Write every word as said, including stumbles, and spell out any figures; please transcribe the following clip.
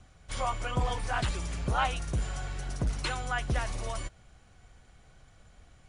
Dropping lows, I do like. Don't like that boy.